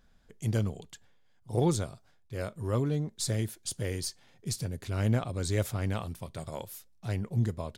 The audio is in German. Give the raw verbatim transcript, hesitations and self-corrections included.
in der Not. Rosa, der Rolling Safe Space, ist eine kleine, aber sehr feine Antwort darauf. Ein umgebauter